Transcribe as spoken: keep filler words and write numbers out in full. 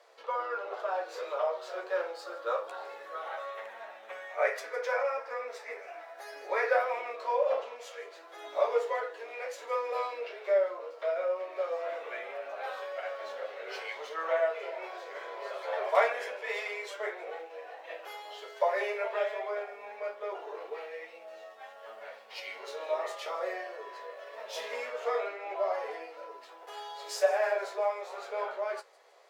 Burning flags and hawks against the dove. I took a job down the street, way down on Courtney Street. I was working next to a laundry girl with found on me. She was a rare thing, fine as a bee spring, so fine a breath of wind would blow her away. She was a lost child, she was running wild. She said as long as there's no price